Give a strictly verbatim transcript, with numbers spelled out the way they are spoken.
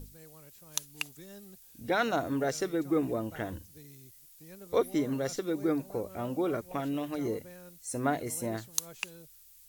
Ghana Mrasebegwem Wankran. Ofi Mrasebegwem ko Angola kwan no ho ye sema esia.